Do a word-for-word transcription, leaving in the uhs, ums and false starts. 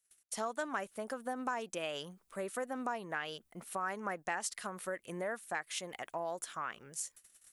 Tell them I think of them by day, pray for them by night, and find my best comfort in their affection at all times.